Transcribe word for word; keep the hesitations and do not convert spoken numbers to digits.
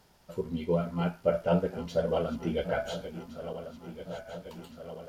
Formigó armat per tal de conservar l'antiga capsa.